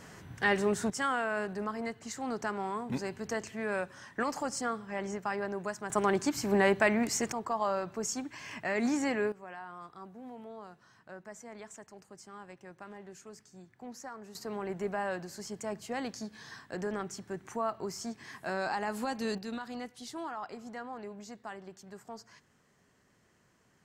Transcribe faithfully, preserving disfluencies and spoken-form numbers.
Elles ont le soutien euh, de Marinette Pichon notamment. Hein. Vous mmh. avez peut-être lu euh, l'entretien réalisé par Yoann Aubois ce matin dans l'équipe. Si vous ne l'avez pas lu, c'est encore euh, possible. Euh, lisez-le. Voilà, un, un bon moment euh, passé à lire cet entretien avec euh, pas mal de choses qui concernent justement les débats de société actuels et qui euh, donnent un petit peu de poids aussi euh, à la voix de, de Marinette Pichon. Alors évidemment, on est obligé de parler de l'équipe de France.